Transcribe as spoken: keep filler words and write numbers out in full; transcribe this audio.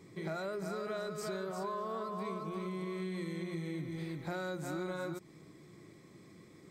حضرت هادی حضرت